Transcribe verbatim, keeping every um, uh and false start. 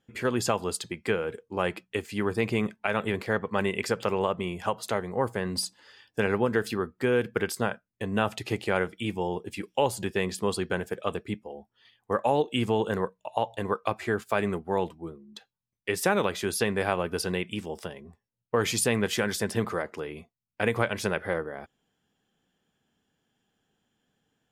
purely selfless to be good. Like if you were thinking, I don't even care about money except that it'll let me help starving orphans, then I wonder if you were good, but it's not enough to kick you out of evil if you also do things to mostly benefit other people. We're all evil and we're all and we're up here fighting the world wound. It sounded like she was saying they have like this innate evil thing. Or is she saying that she understands him correctly? I didn't quite understand that paragraph.